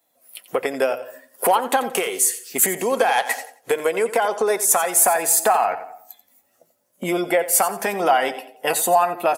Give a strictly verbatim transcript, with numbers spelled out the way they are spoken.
But in the quantum case, if you do that, then when you calculate psi psi star, you will get something like S one plus